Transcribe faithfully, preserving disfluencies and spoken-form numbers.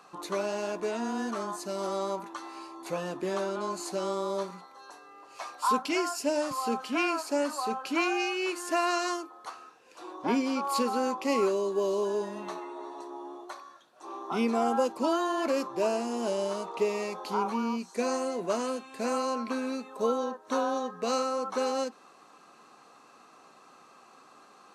Tribunal Sombra, Tribunal Sombra. Suki-san, Suki-san, Suki-san 言い続けよう。今はこれだけ君がわかる言葉だ。